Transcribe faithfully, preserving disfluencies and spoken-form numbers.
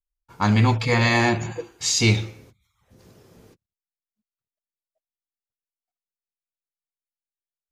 Almeno che sì.